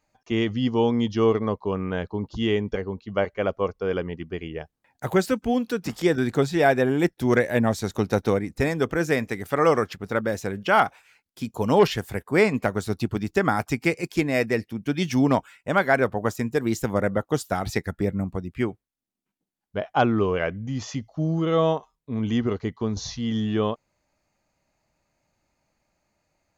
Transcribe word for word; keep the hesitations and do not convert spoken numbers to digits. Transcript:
che vivo ogni giorno con, con chi entra e con chi varca la porta della mia libreria. A questo punto ti chiedo di consigliare delle letture ai nostri ascoltatori, tenendo presente che fra loro ci potrebbe essere già chi conosce, frequenta questo tipo di tematiche e chi ne è del tutto digiuno e magari dopo questa intervista vorrebbe accostarsi e capirne un po' di più. Beh, allora, di sicuro un libro che consiglio